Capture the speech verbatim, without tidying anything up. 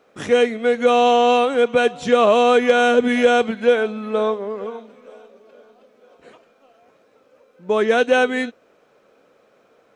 خیمگاه بچه های ابی عبدالله باید همین